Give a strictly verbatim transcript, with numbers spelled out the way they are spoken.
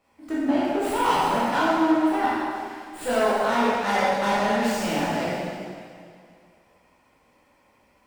to make this up. Like, I don't understand. So I, I, I understand.